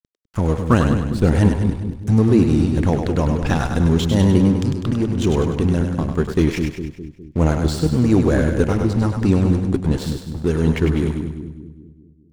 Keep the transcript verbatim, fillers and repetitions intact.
Our friend was their enemy, and the lady had halted on the path and were standing deeply absorbed in their conversation, when I was suddenly aware that I was not the only witness of their interview.